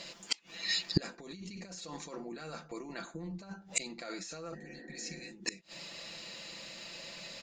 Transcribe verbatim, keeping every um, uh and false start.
Las políticas son formuladas por una junta encabezada por el presidente.